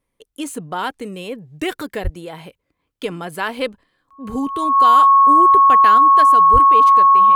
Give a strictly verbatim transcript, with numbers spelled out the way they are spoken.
اس بات نے دق کر دیا ہے کہ مذاہب بھوتوں کا اوٹ پٹانگ تصور پیش کرتے ہیں۔